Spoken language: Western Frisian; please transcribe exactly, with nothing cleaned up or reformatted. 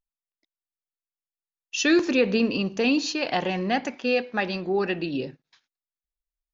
Suverje dyn yntinsje en rin net te keap mei dyn goede die.